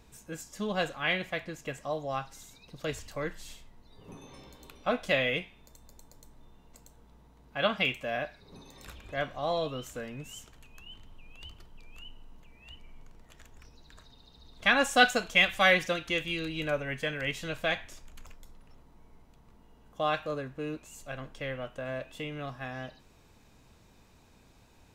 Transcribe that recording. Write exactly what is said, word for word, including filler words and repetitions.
This tool has iron effectiveness against all blocks. Can place a torch. Okay. I don't hate that. Grab all of those things. Kinda sucks that campfires don't give you, you know, the regeneration effect. Clock, leather boots. I don't care about that. Chainmail hat.